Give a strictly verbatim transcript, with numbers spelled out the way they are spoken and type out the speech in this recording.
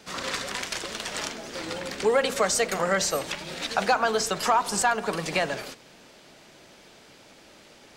We're ready for our second rehearsal. I've got my list of props and sound equipment together.